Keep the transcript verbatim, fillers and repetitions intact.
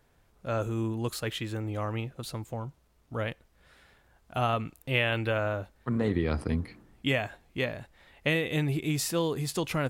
uh, who looks like she's in the army of some form, right? Um, and uh, or Navy, I think. Yeah, yeah, and and he, he's still he's still trying to